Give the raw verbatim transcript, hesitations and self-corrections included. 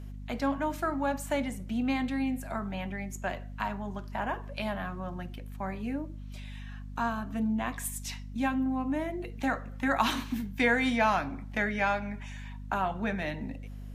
I don't know if her website is B Mandarins or Mandarins, but I will look that up and I will link it for you. Uh, the next young woman, they're, they're all very young. They're young uh, women.